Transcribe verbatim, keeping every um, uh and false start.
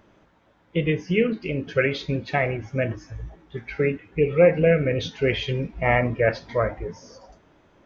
It is used in traditional Chinese medicine to treat irregular menstruation and gastritis.